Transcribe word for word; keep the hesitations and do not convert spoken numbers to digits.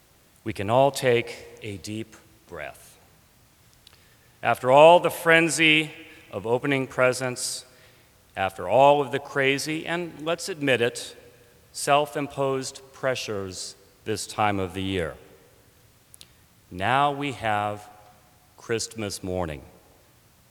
We can all take a deep breath. After all the frenzy of opening presents, after all of the crazy, and let's admit it, self-imposed pressures this time of the year, now we have Christmas morning.